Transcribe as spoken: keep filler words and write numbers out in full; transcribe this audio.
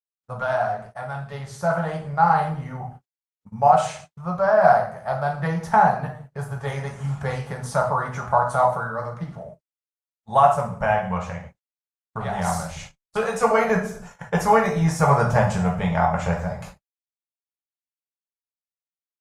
the bag. And then day seven, eight, and nine, you mush the bag. And then day ten is the day that you bake and separate your parts out for your other people. Lots of bag mushing for yes. the Amish. So it's a way to it's a way to ease some of the tension of being Amish, I think.